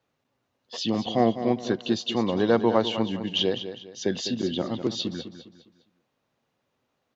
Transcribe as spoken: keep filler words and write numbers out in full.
Si on prend en compte cette question dans l'élaboration du budget, celle-ci devient impossible.